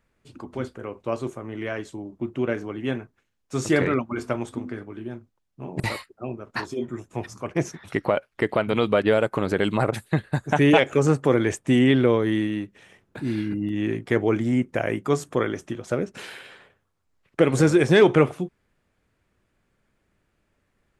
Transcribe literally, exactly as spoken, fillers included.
México, pues, pero toda su familia y su cultura es boliviana. Entonces siempre Ok. lo molestamos con que es boliviano, ¿no? O sea, buena onda, pero siempre lo ponemos con eso. Que, cua- que cuando nos va a llevar a conocer el mar. Sí, a cosas por el estilo y, y que bolita y cosas por el estilo, ¿sabes? Pero pues es, es nuevo, pero fu-